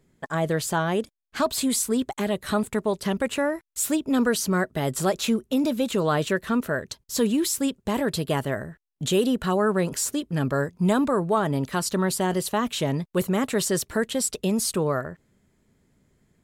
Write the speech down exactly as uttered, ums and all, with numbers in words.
Either side helps you sleep at a comfortable temperature. Sleep Number Smart Beds let you individualize your comfort so you sleep better together. J D Power ranks Sleep Number number one in customer satisfaction with mattresses purchased in-store.